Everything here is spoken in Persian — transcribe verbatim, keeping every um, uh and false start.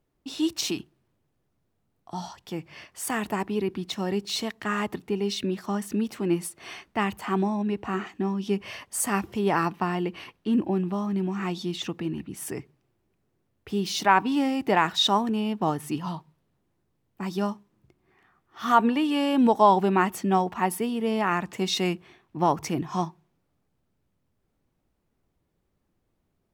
هیچی. آه که سردبیر بیچاره چقدر دلش میخواست میتونست در تمام پهنای صفحه اول این عنوان مهیج رو بنویسه: پیشروی درخشان وازی‌ها، و یا حمله مقاومت ناپذیر ارتش واطن‌ها.